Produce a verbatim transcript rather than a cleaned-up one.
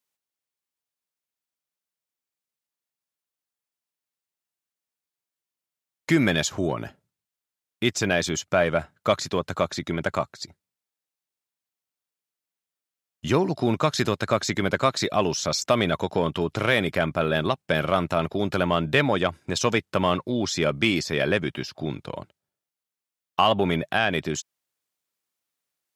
Kymmenes huone. Itsenäisyyspäivä kaksituhattakaksikymmentäkaksi. Joulukuun kaksituhattakaksikymmentäkaksi alussa Stamina kokoontuu treenikämpälleen Lappeenrantaan kuuntelemaan demoja ja sovittamaan uusia biisejä levytyskuntoon. Albumin äänitys